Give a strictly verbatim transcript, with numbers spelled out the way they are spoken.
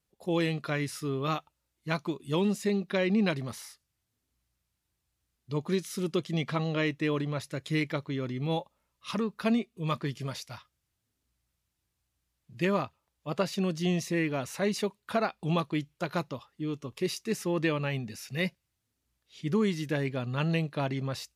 講演回数は約よんせんかいになります。独立するときに考えておりました計画よりもはるかにうまくいきました。では、私の人生が最初からうまくいったかというと決してそうではないんですね。ひどい時代が何年かありまし